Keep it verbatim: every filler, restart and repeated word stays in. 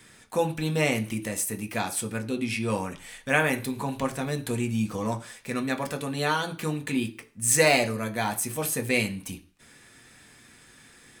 Complimenti teste di cazzo per dodici ore, veramente un comportamento ridicolo che non mi ha portato neanche un click, zero ragazzi, forse venti.